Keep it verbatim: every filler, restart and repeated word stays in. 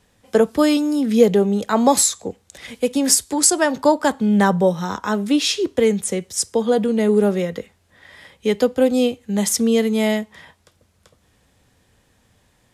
propojení vědomí a mozku. Jakým způsobem koukat na Boha a vyšší princip z pohledu neurovědy. Je to pro ní nesmírně